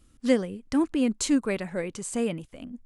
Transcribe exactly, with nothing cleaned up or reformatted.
Lily, don't be in too great a hurry to say anything.